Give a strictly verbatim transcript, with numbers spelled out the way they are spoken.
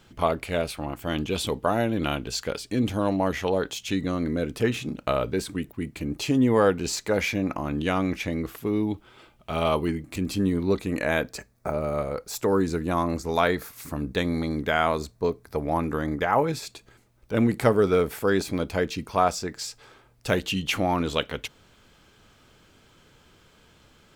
podcast where my friend Jess O'Brien and I discuss internal martial arts, Qigong, and meditation. Uh, this week we continue our discussion on Yang Cheng Fu. Uh, we continue looking at uh, stories of Yang's life from Deng Ming Dao's book, The Wandering Taoist. Then we cover the phrase from the Tai Chi classics, Tai Chi Chuan is like a